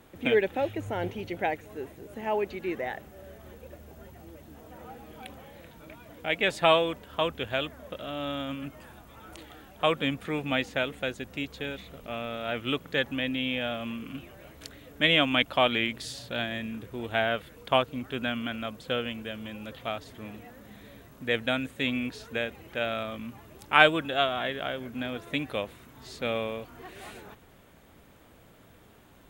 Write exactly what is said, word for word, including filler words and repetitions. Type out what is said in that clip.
If you were to focus on teaching practices, how would you do that? I guess how how to help, um, how to improve myself as a teacher. Uh, I've looked at many um, many of my colleagues and who have talking to them and observing them in the classroom. They've done things that um, I would uh, I, I would never think of. So